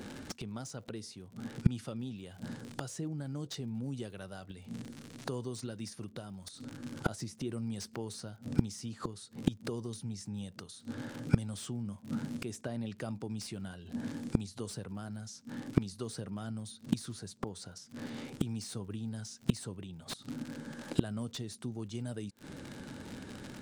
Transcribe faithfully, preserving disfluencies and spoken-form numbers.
que más aprecio, mi familia, pasé una noche muy agradable. Todos la disfrutamos. Asistieron mi esposa, mis hijos y todos mis nietos, menos uno que está en el campo misional, mis dos hermanas, mis dos hermanos y sus esposas, y mis sobrinas y sobrinos. La noche estuvo llena de